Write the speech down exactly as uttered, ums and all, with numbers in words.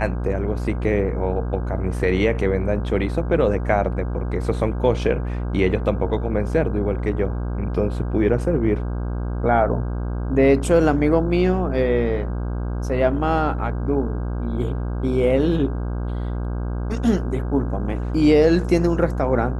restaurante, algo así que, o, o carnicería que vendan chorizos, pero de carne, porque esos son kosher y ellos tampoco comen cerdo, igual que yo. Entonces pudiera servir. Claro. De hecho, el amigo mío eh, se llama Abdul y, y él, discúlpame, y él tiene un restaurante